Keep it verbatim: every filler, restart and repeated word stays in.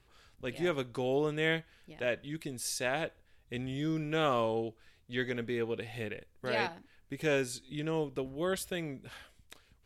Like yeah. you have a goal in there yeah. that you can set and you know you're going to be able to hit it, right? Yeah. Because, you know, the worst thing